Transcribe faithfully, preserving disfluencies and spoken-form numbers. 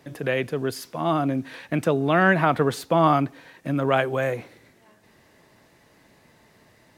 today to respond and, and to learn how to respond in the right way.